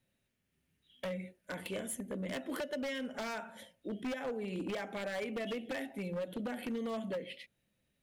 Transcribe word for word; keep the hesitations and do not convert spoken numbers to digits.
É, aqui é assim também. É porque também a, a- o Piauí e a Paraíba é bem pertinho, é tudo aqui no Nordeste.